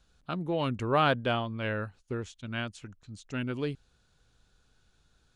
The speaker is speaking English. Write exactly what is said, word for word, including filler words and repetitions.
"I'm going to ride down there," Thurston answered constrainedly.